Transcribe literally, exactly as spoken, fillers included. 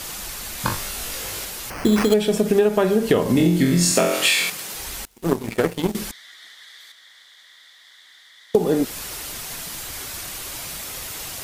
E você vai achar essa primeira página aqui, ó, Make Restart. Vou clicar aqui.